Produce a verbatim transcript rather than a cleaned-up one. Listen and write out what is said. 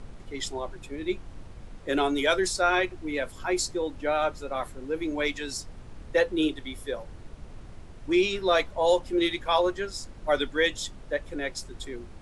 educational opportunity. And on the other side, we have high-skilled jobs that offer living wages that need to be filled. We, like all community colleges, are the bridge that connects the two.